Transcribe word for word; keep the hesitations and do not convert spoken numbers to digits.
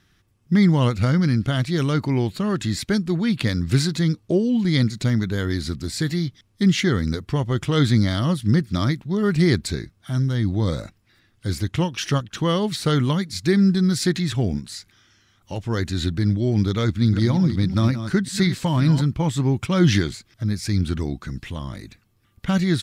Meanwhile, at home and in Pattaya, local authorities spent the weekend visiting all the entertainment areas of the city, ensuring that proper closing hours, midnight, were adhered to, and they were. As the clock struck twelve, so lights dimmed in the city's haunts. Operators had been warned that opening beyond midnight could see fines and possible closures, and it seems that all complied. Pattaya's